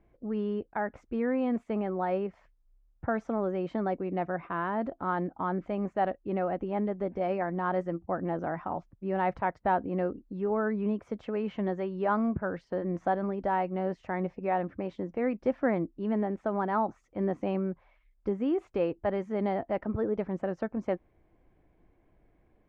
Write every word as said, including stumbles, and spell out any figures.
we are experiencing in life personalization like we've never had on on things that, you know, at the end of the day are not as important as our health. You and I have talked about, you know, your unique situation as a young person suddenly diagnosed, trying to figure out information is very different even than someone else in the same disease state, but is in a, a completely different set of circumstances.